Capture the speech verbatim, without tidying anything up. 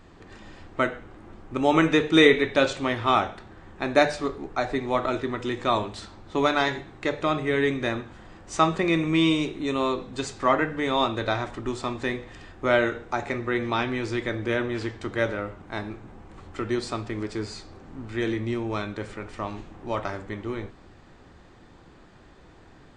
But the moment they played, it touched my heart, and that's I think what ultimately counts. So when I kept on hearing them, something in me, you know, just prodded me on that I have to do something where I can bring my music and their music together and produce something which is really new and different from what I have been doing.